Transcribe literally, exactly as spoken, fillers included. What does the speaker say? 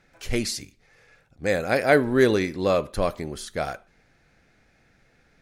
Casey. Man, I, I really love talking with Scott.